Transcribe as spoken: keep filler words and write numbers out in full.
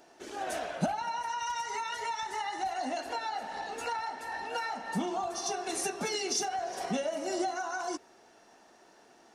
我是 Mitsubishi。